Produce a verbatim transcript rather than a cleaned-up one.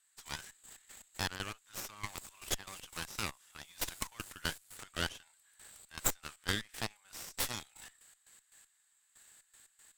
And I wrote this song with a little challenge of myself. I used a chord prog- progression that's in a very famous tune.